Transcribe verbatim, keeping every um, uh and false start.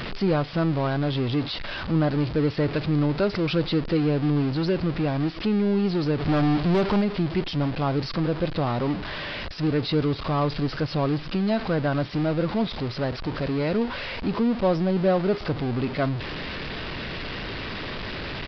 Ja sam Bojana Žižić. U narednih pedesetak minuta slušat ćete jednu izuzetnu pijanistkinju u izuzetnom, iako netipičnom klavirskom repertoaru. Sviraće rusko-austrijska solistkinja koja danas ima vrhunsku svetsku karijeru i koju pozna i beogradska publika.